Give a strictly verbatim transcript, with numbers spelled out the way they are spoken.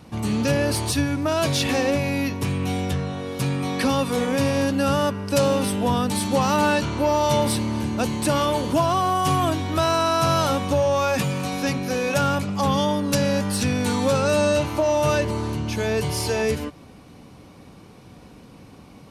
There's too much hate covering up those once white walls. I don't want my boy think that I'm only to avoid. Tread safe.